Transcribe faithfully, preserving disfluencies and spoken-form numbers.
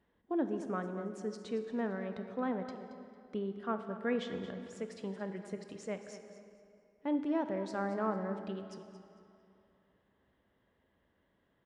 One of these monuments is to commemorate a calamity, the conflagration of sixteen sixty-six, and the others are in honor of deeds